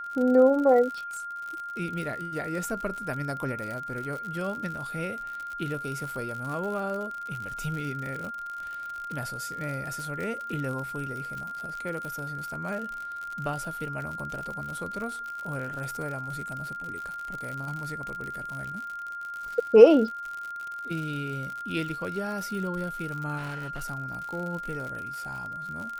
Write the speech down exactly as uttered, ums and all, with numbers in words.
No manches. Y mira, ya, ya esta parte también da cólera ya, pero yo, yo me enojé y lo que hice fue llamé a un abogado, invertí mi dinero, me, asocié, me asesoré y luego fui y le dije, no, ¿sabes qué? Lo que estás haciendo está mal, vas a firmar un contrato con nosotros o el resto de la música no se publica, porque hay más música por publicar con él, ¿no? Hey. Y, y él dijo, ya, sí, lo voy a firmar, me pasan una copia, lo revisamos, ¿no?